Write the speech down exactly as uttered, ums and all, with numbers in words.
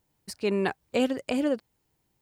myöskin ehdotettu